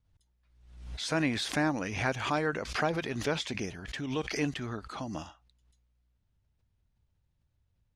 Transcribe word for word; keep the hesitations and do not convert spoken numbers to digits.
Sunny's family had hired a private investigator to look into her coma.